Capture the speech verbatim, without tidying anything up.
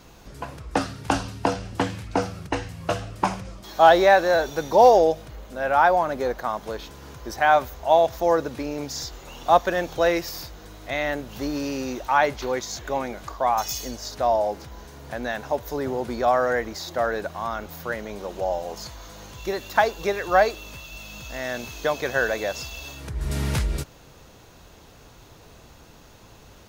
Uh, yeah, the, the goal that I want to get accomplished is have all four of the beams up and in place and the I-joists going across installed, and then hopefully we'll be already started on framing the walls. Get it tight, get it right, and don't get hurt, I guess.